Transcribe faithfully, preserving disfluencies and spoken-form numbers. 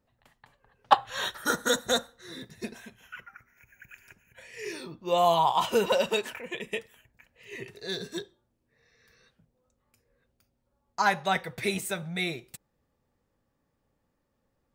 Wow. I'd like a piece of meat.